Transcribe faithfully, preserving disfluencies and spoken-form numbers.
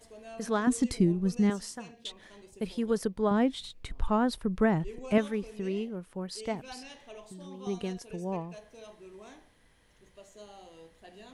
His lassitude was now such that he was obliged to pause for breath every three or four steps and lean against the wall.